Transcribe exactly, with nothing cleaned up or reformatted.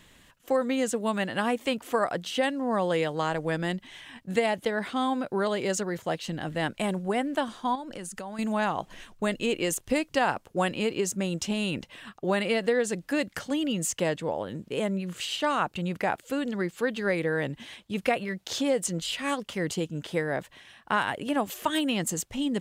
for me as a woman, and I think for generally a lot of women, that their home really is a reflection of them. And when the home is going well, when it is picked up, when it is maintained, when it, there is a good cleaning schedule, and, and you've shopped, and you've got food in the refrigerator, and you've got your kids and childcare taken care of, uh, you know, finances, paying the